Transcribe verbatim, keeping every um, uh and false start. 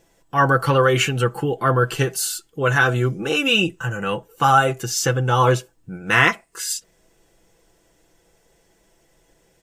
armor colorations or cool armor kits, what have you, maybe, I don't know, five to seven dollars max.